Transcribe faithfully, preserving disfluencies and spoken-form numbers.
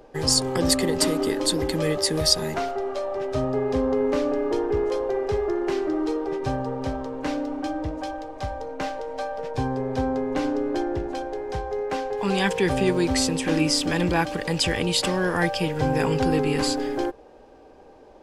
I just couldn't take it, so they committed suicide. Only after a few weeks since release, Men in Black would enter any store or arcade room that owned Polybius.